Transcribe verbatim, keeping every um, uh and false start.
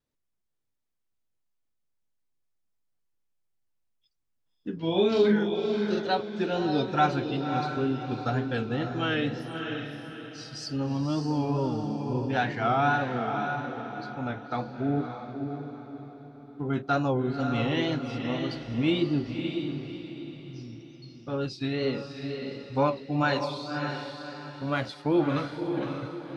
De boa, hoje eu tô tra- tirando o traço aqui de umas coisas que eu tava pendente, mas senão amanhã eu vou, vou viajar, vou desconectar um pouco, aproveitar novos ambientes, novas comidas, para ver se volto com mais, com mais fogo, né?